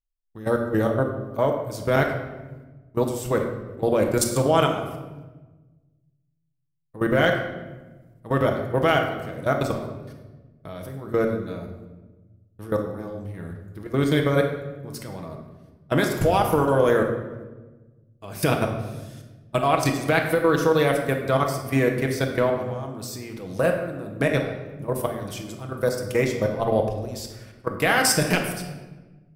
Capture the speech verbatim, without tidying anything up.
We are, we are, oh, is it back? We'll just wait. We'll wait. This is a one-off. Are we back? We're back. We're back. Okay, that was on. Uh, I think we're good in uh, every other realm here. Did we lose anybody? What's going on? I missed Quaffer earlier. Uh, on Odyssey, she's back in February shortly after getting doxxed via GiveSendGo. My mom received a letter in the mail notifying her that she was under investigation by Ottawa police for gas theft.